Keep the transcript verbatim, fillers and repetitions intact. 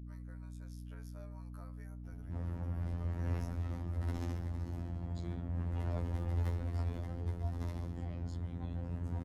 मैं करने से स्ट्रेस है वो काफी हद तक